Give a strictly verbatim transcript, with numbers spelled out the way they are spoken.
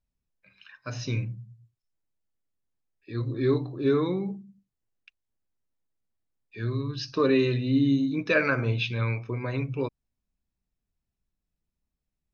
Assim, eu, eu, eu, eu estourei ali internamente, né? Foi uma implosão.